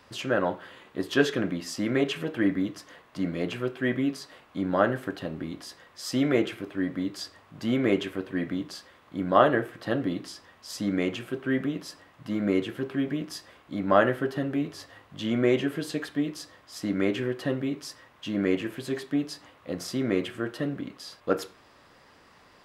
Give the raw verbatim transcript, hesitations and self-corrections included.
instrumental is just going to be C major for three beats, D major for three beats, E minor for ten beats, C major for three beats, D major for three beats, E minor for ten beats, C major for three beats, D major for three beats, E minor for ten beats, G major for six beats, C major for ten beats, G major for six beats, and C major for ten beats. Let's